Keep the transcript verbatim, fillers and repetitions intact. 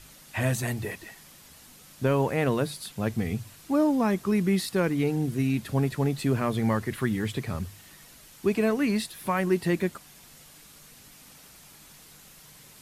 has ended. Though analysts, like me, will likely be studying the twenty twenty-two housing market for years to come, we can at least finally take a